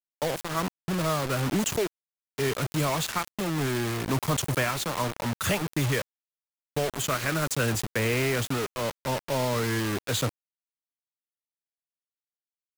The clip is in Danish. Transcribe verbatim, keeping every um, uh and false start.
over for ham. Hun har været ham utro, øh, og de har også haft nogle, øh, nogle kontroverser om, omkring det her, hvor så han har taget hende tilbage og sådan noget, og, og, og øh, altså,